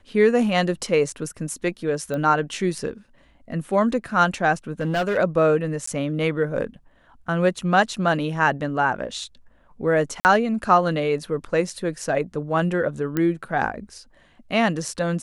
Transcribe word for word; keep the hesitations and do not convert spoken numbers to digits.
Here the hand of taste was conspicuous though not obtrusive, and formed a contrast with another abode in the same neighborhood, on which much money had been lavished, where Italian colonnades were placed to excite the wonder of the rude crags, and a stone